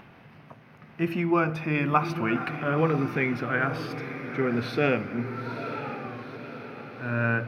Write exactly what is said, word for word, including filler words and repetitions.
If you weren't here last week, uh, one of the things that I asked during the sermon uh,